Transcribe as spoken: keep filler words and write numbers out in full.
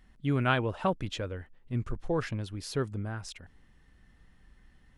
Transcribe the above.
You and I will help each other in proportion as we serve the Master.